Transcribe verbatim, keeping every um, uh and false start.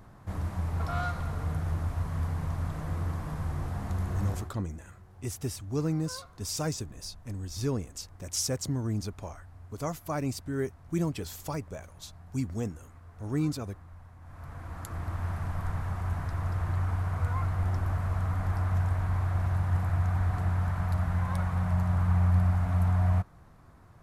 and overcoming them. It's this willingness, decisiveness, and resilience that sets Marines apart. With our fighting spirit, we don't just fight battles, we win them. Marines are the...